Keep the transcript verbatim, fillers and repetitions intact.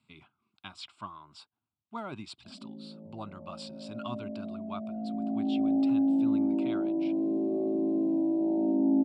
asked Franz. "Where are these pistols, blunderbusses, and other deadly weapons with which you intend filling the carriage?"